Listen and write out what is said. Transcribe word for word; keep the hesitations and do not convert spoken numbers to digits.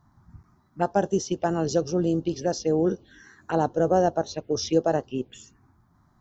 Va participar en els Jocs Olímpics de Seül a la prova de persecució per equips.